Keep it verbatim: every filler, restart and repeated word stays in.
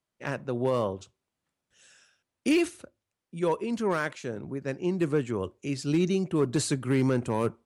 at the world. If your interaction with an individual is leading to a disagreement or